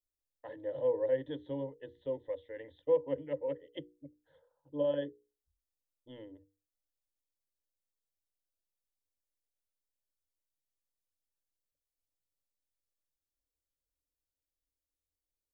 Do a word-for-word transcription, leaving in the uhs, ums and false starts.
I know, right? It's so it's so frustrating, so annoying. Like, mm,